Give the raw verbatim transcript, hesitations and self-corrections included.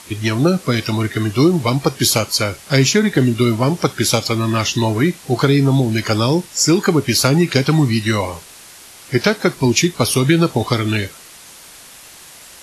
ежедневно, поэтому рекомендуем вам подписаться. А еще рекомендуем вам подписаться на наш новый украиномовный канал, ссылка в описании к этому видео. Итак, как получить пособие на похороны.